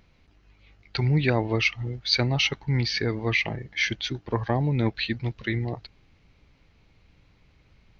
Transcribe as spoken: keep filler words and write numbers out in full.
Тому я вважаю, вся наша комісія вважає, що цю програму необхідно приймати.